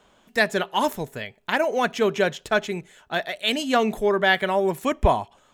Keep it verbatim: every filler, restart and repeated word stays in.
That's an awful thing. I don't want Joe Judge touching uh, any young quarterback in all of football.